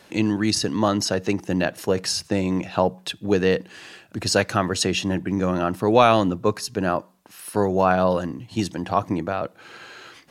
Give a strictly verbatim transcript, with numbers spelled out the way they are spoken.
in recent months. I think the Netflix thing helped with it because that conversation had been going on for a while and the book has been out for a while and he's been talking about